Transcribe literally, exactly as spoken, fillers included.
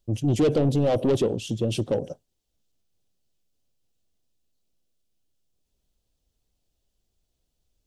你你觉得东京要多久时间是够的？